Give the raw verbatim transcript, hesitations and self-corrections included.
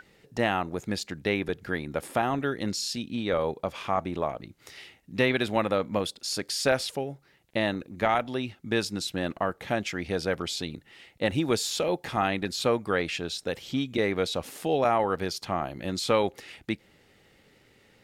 down with Mister David Green, the founder and C E O of Hobby Lobby. David is one of the most successful and godly businessmen our country has ever seen. And he was so kind and so gracious that he gave us a full hour of his time. And so, because